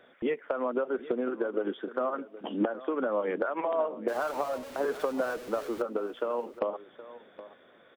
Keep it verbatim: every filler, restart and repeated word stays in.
یک فرماندار سنی رو در بلوچستان منصوب نماید، اما به هر حال اهل سنت و خصوصا داداشام